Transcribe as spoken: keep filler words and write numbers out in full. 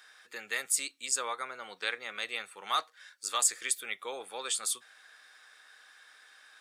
тенденции и залагаме на модерния медиен формат. С вас е Христо Николов, водещ на суд.